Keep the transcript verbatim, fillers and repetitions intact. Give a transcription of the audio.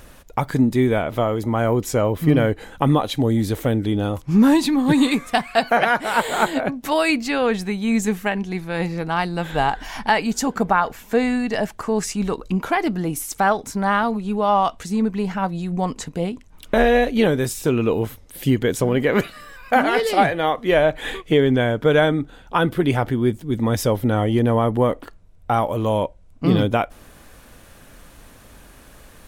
I couldn't do that if I was my old self. Mm. You know, I'm much more user-friendly now. Much more user-friendly. Boy George, the user-friendly version. I love that. Uh, you talk about food. Of course, you look incredibly svelte now. You are presumably how you want to be. Uh, you know, there's still a little few bits I want to get rid of. Really? Tighten up, yeah, here and there. But um, I'm pretty happy with, with myself now. You know, I work out a lot. You mm. know, that...